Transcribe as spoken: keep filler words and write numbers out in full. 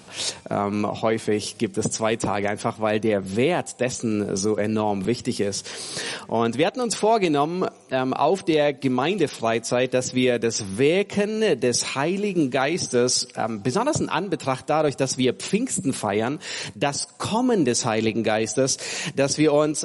Ähm, häufig gibt es zwei Tage, einfach weil der Wert dessen so enorm wichtig ist. Und wir hatten uns vorgenommen, ähm, auf der Gemeindefreizeit, dass wir das Wirken des Heiligen Geistes, ähm, besonders in Anbetracht dadurch, dass wir Pfingsten feiern, das Kommen des Heiligen Geistes, dass wir uns